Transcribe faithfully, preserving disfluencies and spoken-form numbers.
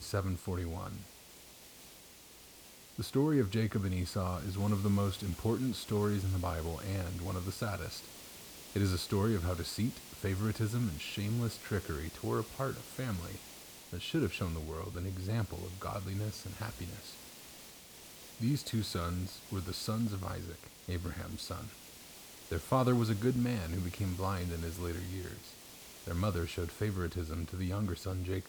seven forty-one. The story of Jacob and Esau is one of the most important stories in the Bible and one of the saddest. It is a story of how deceit, favoritism, and shameless trickery tore apart a family that should have shown the world an example of godliness and happiness. These two sons were the sons of Isaac, Abraham's son. Their father was a good man who became blind in his later years. Their mother showed favoritism to the younger son Jacob.